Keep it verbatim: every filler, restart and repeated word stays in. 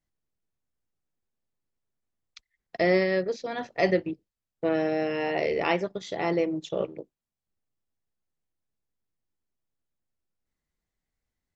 أه بص، انا في ادبي، فعايزه اخش اعلام ان شاء الله.